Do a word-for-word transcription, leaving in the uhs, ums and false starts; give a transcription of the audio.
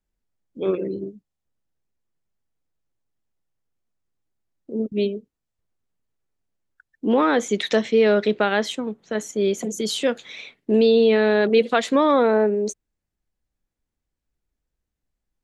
Oui, oui. Moi, c'est tout à fait euh, réparation, ça c'est ça c'est sûr. Mais, euh, mais franchement, euh,